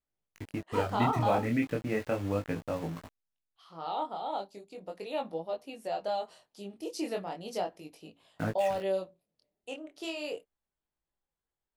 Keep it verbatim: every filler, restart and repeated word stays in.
क्योंकि पुराने हाँ, हाँ। ज़माने में कभी ऐसा हुआ करता होगा। हाँ, हाँ, क्योंकि बकरियाँ बहुत ही ज़्यादा कीमती चीज़ें मानी जाती थी अच्छा। और इनके